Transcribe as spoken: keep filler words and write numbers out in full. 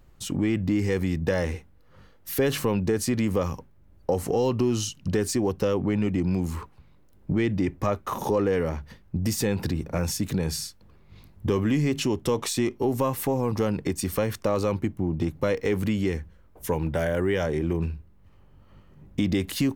wey dey heavy die, fetch from dirty river of all those dirty water wey no dey move, wey dey pack cholera, dysentery and sickness. W H O talk say over four hundred eighty-five thousand people dey kpai every year from diarrhea alone. E dey kill